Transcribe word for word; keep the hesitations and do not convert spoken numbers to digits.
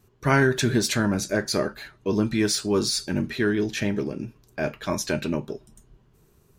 Prior to his term as exarch, Olympius was an imperial chamberlain at Constantinople.